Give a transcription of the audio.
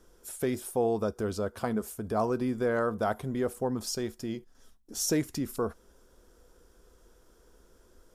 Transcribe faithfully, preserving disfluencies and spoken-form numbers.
faithful, that there's a kind of fidelity there. That can be a form of safety. Safety for